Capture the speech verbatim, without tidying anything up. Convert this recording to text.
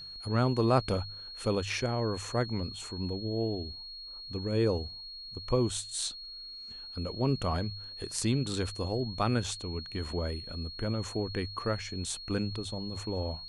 Around the latter fell a shower of fragments from the wall, the rail, the posts, and at one time it seemed as if the whole banister would give way and the pianoforte crash in splinters on the floor.